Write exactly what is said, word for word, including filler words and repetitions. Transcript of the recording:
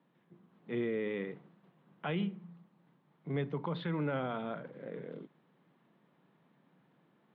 Eh, ahí me tocó hacer una... Eh,